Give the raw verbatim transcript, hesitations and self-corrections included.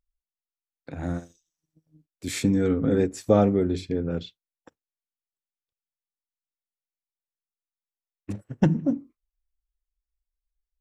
Ha, düşünüyorum. Evet, var böyle şeyler.